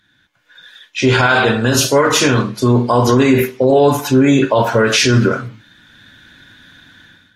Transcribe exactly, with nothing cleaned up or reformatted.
She had the misfortune to outlive all three of her children.